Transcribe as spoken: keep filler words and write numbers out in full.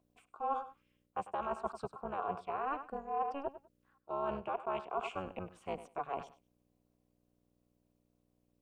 Chefkoch, was damals noch zu Kuna und Jahr gehörte. Und dort war ich auch schon im Sales-Bereich